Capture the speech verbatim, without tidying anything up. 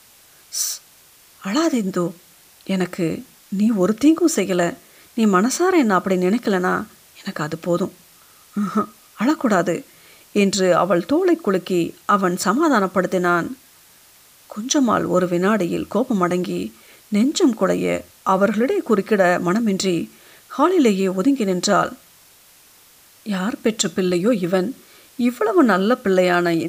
அழாத இந்து, எனக்கு நீ ஒரு தீங்கும் செய்யலை, நீ மனசார என்ன அப்படி நினைக்கலனா எனக்கு அது போதும். அழக்கூடாது என்று அவள் தோளை குலுக்கி அவன் சமாதானப்படுத்தினான். குஞ்சம்மாள் ஒரு வினாடியில் கோபம் அடங்கி நெஞ்சம் குலைய அவர்களிடையே குறுக்கிட மனமின்றி ஹாலிலேயே ஒதுங்கி நின்றாள். யார் பெற்ற பிள்ளையோ இவன், இவ்வளவு நல்ல பிள்ளையான